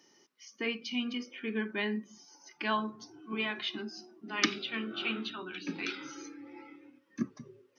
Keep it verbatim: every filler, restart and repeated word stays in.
State changes trigger Bent-Gelt reactions that in turn change other states.